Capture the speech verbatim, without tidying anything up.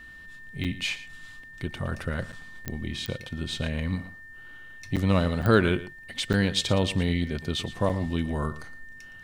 each guitar track will be set to the same. Even though I haven't heard it, experience tells me that this will probably work